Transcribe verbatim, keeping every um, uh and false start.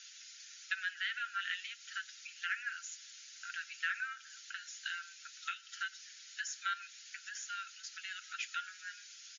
Wenn man selber mal erlebt hat, wie lange es oder wie lange es ähm, gebraucht hat, bis man gewisse muskuläre Verspannungen